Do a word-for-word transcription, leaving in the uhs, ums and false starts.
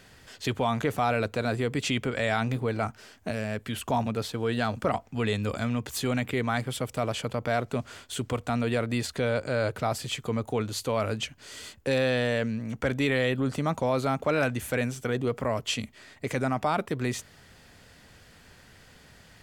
Si può anche fare, l'alternativa P C è anche quella eh, più scomoda se vogliamo, però volendo è un'opzione che Microsoft ha lasciato aperto supportando gli hard disk eh, classici come cold storage. Eh, per dire l'ultima cosa, qual è la differenza tra i due approcci? È che da una parte PlayStation